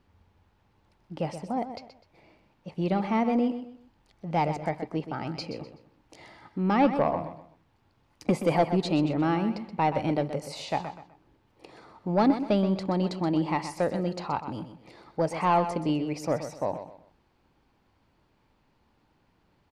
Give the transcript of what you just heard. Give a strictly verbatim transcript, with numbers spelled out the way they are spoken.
Guess what? If you don't have any, that is perfectly fine too. My goal is to help you change your mind by the end of this show. One thing twenty twenty has certainly taught me was how to be resourceful.